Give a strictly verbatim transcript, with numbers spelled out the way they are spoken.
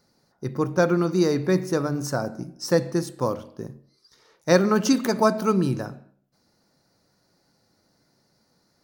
e portarono via i pezzi avanzati, sette sporte. Erano circa quattromila.